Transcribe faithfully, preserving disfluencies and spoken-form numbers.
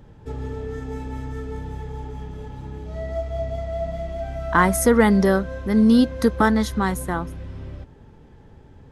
I surrender the need to punish myself.